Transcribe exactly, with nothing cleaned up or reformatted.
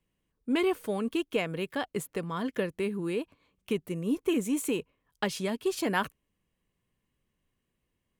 میرے فون کے کیمرے کا استعمال کرتے ہوئے کتنی تیزی سے اشیاء کی شناخت